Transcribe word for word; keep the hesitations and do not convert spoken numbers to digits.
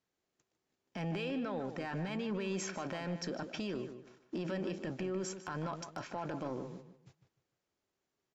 And they know there are many ways for them to appeal, even if the bills are not affordable.